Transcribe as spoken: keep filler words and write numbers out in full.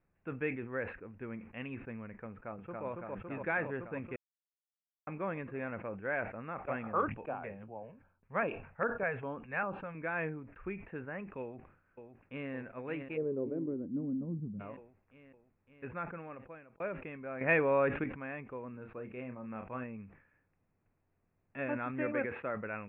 the biggest risk of doing anything when it comes to college football. football, football These guys football, are thinking, I'm going into the N F L draft. I'm not playing in the football guys game. Won't. Right, hurt guys won't. Now some guy who tweaked his ankle in a late game in November that no one knows about is not going to want to play in a playoff game and be like, hey, well, I tweaked my ankle in this late game. I'm not playing. And I'm your biggest star, but I don't